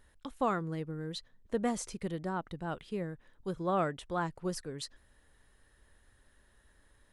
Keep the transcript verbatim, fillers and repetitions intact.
a farm laborer's, the best he could adopt about here, with large black whiskers.